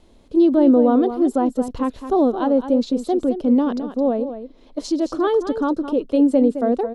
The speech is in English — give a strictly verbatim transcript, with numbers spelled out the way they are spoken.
Can you blame a woman whose life is packed full of other things she simply cannot avoid if she declines to complicate things any further?